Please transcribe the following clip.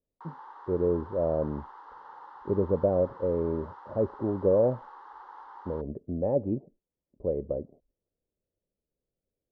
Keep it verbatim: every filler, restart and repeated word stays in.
It is um, it is about a high school girl named Maggie, played by